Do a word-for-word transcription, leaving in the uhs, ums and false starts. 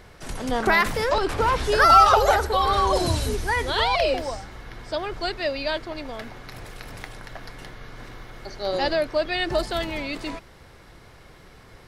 Cracked him? Oh, he cracked you! Oh, let's go! Let's nice! Go. Someone clip it. We got a twenty bomb. Let's go. Heather, clip it and post it on your YouTube.